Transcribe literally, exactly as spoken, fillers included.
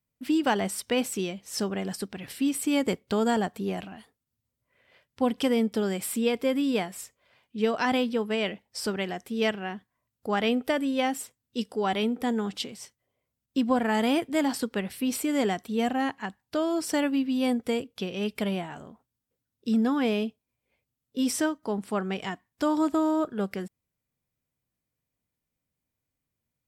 viva la especie sobre la superficie de toda la tierra. Porque dentro de siete días yo haré llover sobre la tierra cuarenta días y cuarenta noches, y borraré de la superficie de la tierra a todo ser viviente que he creado. Y Noé hizo conforme a todo lo que el